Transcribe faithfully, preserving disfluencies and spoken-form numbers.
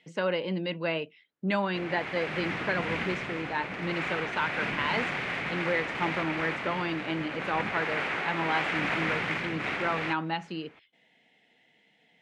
Minnesota in the Midway, knowing that the, the incredible history that Minnesota soccer has and where it's come from and where it's going, and it's all part of M L S and, and where it continues to grow. Now Messi